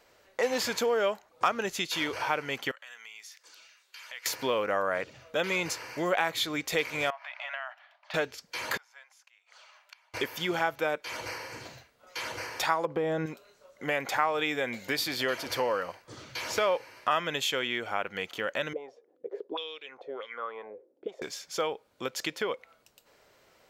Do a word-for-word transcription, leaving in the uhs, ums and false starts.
In this tutorial, I'm going to teach you how to make your enemies explode, alright? That means we're actually taking out the inner Ted Kaczynski. If you have that Taliban mentality, then this is your tutorial. So, I'm going to show you how to make your enemies explode into a million pieces. So, let's get to it.